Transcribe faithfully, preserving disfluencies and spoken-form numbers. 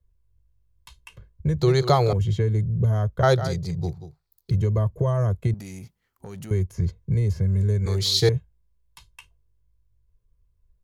nítorí káwọn òṣìṣẹ́ lè gba káàdì ìdìbò ìjọba Kwara kéde ọjọ́ Ẹtì ní ìsinmi lẹ́nu iṣẹ́.